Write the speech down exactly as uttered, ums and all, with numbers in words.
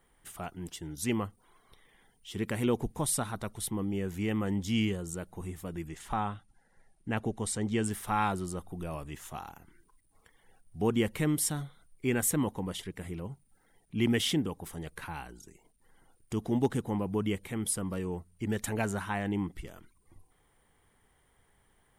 nchi nzima. Shirika hilo kukosa hata kusimamia vyema njia za kuhifadhi vifaa na kukosa njia zifaazo za kugawa vifaa. Bodi ya KEMSA inasema kwamba shirika hilo limeshindwa kufanya kazi. Tukumbuke kwamba bodi ya KEMSA ambayo imetangaza haya ni mpya.